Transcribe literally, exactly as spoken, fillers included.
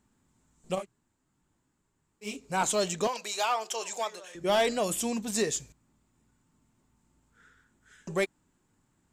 No. Now, sir, you're gonna be. I don't told you. You, to, you already know. Assume the position. Break.